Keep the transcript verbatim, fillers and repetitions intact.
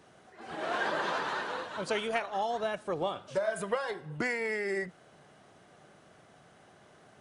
I'm sorry, you had all that for lunch? That's right, big